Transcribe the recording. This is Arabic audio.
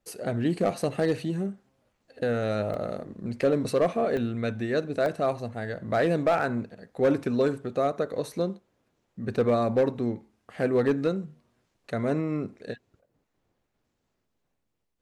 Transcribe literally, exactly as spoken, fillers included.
أمريكا أحسن حاجة فيها، آه، بنتكلم بصراحة الماديات بتاعتها أحسن حاجة، بعيدا بقى عن كواليتي اللايف بتاعتك أصلا بتبقى برضو حلوة جدا كمان.